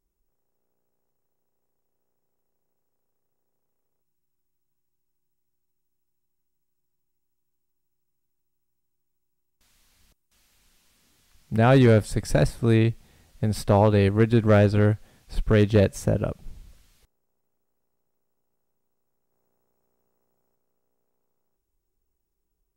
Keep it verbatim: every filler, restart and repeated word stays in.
Now you have successfully installed a Rigid Riser spray jet setup.